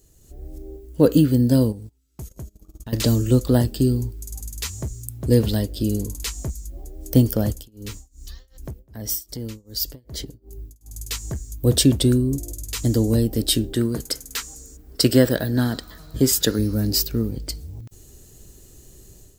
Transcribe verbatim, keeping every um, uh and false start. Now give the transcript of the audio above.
For even though I don't look like you, live like you, think like you, I still respect you. What you do and the way that you do it, together or not, history runs through it.